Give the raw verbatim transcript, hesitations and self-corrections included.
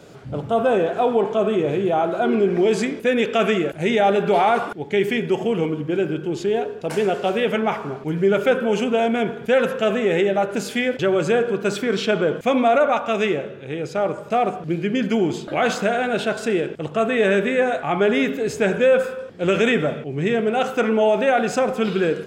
القضايا، أول قضية هي على الأمن الموازي، ثاني قضية هي على الدعاة وكيفية دخولهم للبلاد التونسية، صبينا قضية في المحكمة والملفات موجودة أمامكم. ثالث قضية هي على التسفير، جوازات وتسفير الشباب. ثم رابع قضية هي صارت صارت من ألفين واثناشر وعشتها أنا شخصيا، القضية هذه عملية استهداف الغريبة، وهي من أخطر المواضيع اللي صارت في البلاد.